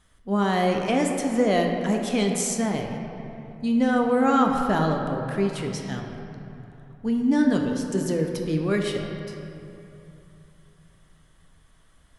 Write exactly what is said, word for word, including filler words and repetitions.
Why, as to that, I can't say. You know, we're all fallible creatures, Helen. We none of us deserve to be worshipped.